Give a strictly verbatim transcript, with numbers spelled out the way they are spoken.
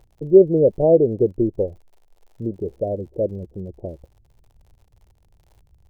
Forgive me a pardon, good people, Mudra shouted suddenly from the cart.